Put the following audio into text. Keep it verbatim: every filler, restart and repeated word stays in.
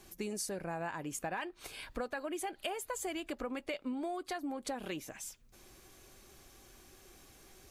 Tinso y Rada Aristarán protagonizan esta serie que promete muchas, muchas risas.